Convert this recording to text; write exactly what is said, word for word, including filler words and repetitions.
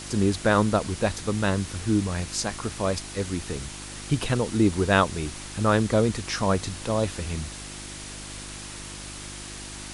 destiny is bound up with that of a man for whom I have sacrificed everything. He cannot live without me, and I am going to try to die for him.